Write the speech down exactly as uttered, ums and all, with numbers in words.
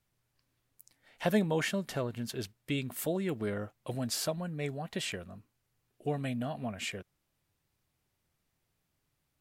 Having emotional intelligence is being fully aware of when someone may want to share them or may not want to share them.